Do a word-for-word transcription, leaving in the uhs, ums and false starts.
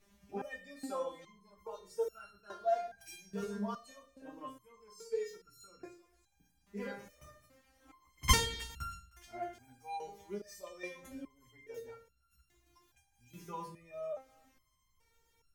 When I do so, he's going to probably step back with that leg. If he doesn't want to, and I'm going to fill this space with the sodas. Here. Alright, I'm going to go really slowly, and then we're going to break that down. He throws me